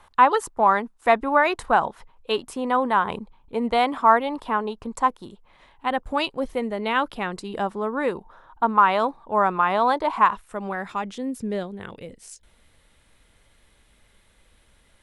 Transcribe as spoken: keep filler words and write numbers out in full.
I was born February twelfth, eighteen oh nine, in then Hardin County, Kentucky, at a point within the now county of LaRue, a mile or a mile and a half from where Hodgens Mill now is.